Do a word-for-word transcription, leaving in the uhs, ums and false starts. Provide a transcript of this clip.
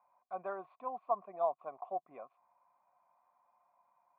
And there is still something else Encolpius.